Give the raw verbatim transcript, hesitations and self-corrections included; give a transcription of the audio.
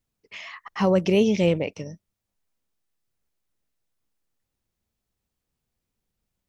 هو جراي غامق كده.